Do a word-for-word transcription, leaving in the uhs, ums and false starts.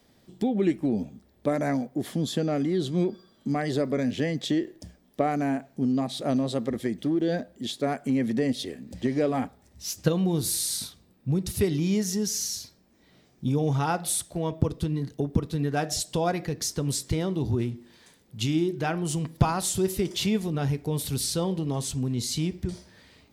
público para o funcionalismo mais abrangente para o nosso, a nossa prefeitura está em evidência. Diga lá. Estamos muito felizes e honrados com a oportunidade histórica que estamos tendo, Rui, de darmos um passo efetivo na reconstrução do nosso município